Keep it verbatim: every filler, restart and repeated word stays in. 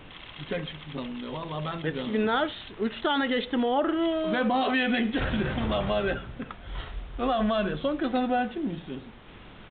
Bıçak çıktı sandım. Valla ben de Etkinler. üç tane geçti mor. Ve maviye denk geldi. Ulan var ya. Ulan var ya. Son kasanı ben açayım mı istiyorsun?